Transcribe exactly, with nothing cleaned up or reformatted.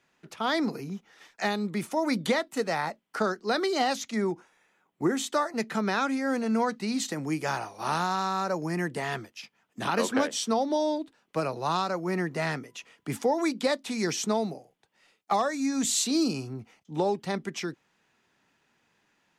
timely. And before we get to that, Kurt, let me ask you, we're starting to come out here in the Northeast, and we got a lot of winter damage. Not as okay. much snow mold, but a lot of winter damage. Before we get to your snow mold, are you seeing low temperature?